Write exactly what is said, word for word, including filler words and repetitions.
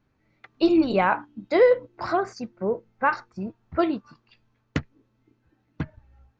Il y a deux principaux partis politiques.